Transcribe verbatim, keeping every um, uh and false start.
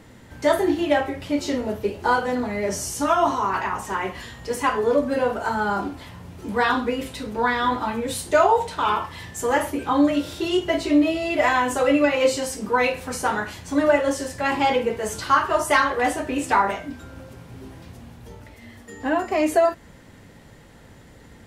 Doesn't heat up your kitchen with the oven when it is so hot outside. Just have a little bit of um, ground beef to brown on your stove top. So that's the only heat that you need. Uh, so anyway, it's just great for summer. So anyway, let's just go ahead and get this taco salad recipe started. Okay, so